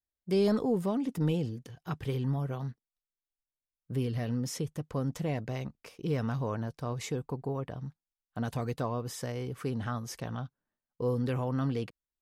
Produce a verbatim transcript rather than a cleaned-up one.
Det är en ovanligt mild aprilmorgon. Wilhelm sitter på en träbänk i ena hörnet av kyrkogården. Han har tagit av sig skinnhandskarna och under honom ligger